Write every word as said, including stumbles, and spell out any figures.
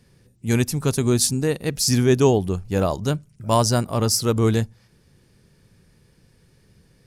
yönetim kategorisinde hep zirvede oldu, yer aldı. Bazen ara sıra böyle